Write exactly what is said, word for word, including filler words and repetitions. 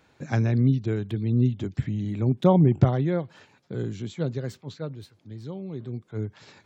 un ami de Dominique depuis longtemps, mais par ailleurs, euh, je suis un des responsables de cette maison et donc euh,